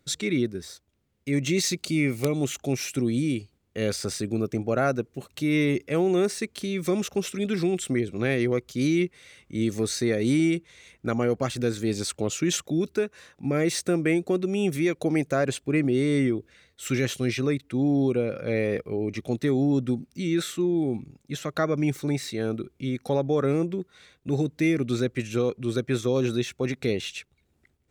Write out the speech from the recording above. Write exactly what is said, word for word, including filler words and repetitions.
queridas. Eu disse que vamos construir essa segunda temporada porque é um lance que vamos construindo juntos mesmo, né? Eu aqui e você aí, na maior parte das vezes com a sua escuta, mas também quando me envia comentários por e-mail, sugestões de leitura é, ou de conteúdo, e isso, isso acaba me influenciando e colaborando no roteiro dos, episo- dos episódios deste podcast.